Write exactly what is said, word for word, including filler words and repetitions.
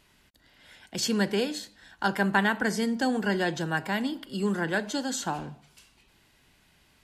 Així mateix, el campanar presenta un rellotge mecànic i un rellotge de sol.